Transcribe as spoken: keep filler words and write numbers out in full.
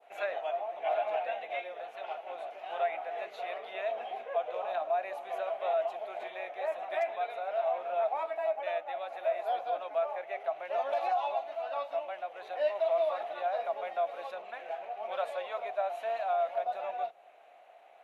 हमारा जो technical evidence है वो पूरा इंटेलिजेंस शेयर किया है और दोनों हमारे एसपी साहब चित्तूर जिले के संदीप कुमार सर और अपने देवास जिला एसपी दोनों बात करके कंबाइंड ऑपरेशन को कंबाइंड ऑपरेशन को कॉल फॉर किया है। कंबाइंड ऑपरेशन में पूरा सहयोगिता से कंचरों को